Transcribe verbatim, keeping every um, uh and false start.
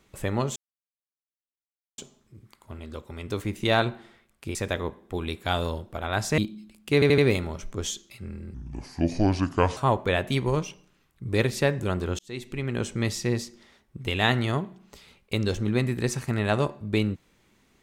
hacemos con el documento oficial que se ha publicado para la S E I. ¿Qué vemos? Pues en los flujos de caja operativos, Berkshire durante los seis primeros meses del año, en dos mil veintitrés ha generado veinte